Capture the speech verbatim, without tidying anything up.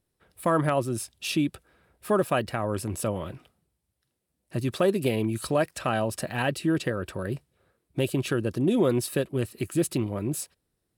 farmhouses, sheep, fortified towers, and so on. As you play the game, you collect tiles to add to your territory, making sure that the new ones fit with existing ones,